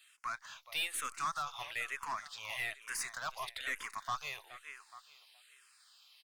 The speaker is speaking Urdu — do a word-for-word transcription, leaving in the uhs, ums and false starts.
پر تین سو چودہ حملے ریکارڈ کیے ہیں۔ دوسری طرف آسٹریلیا کے وفاقی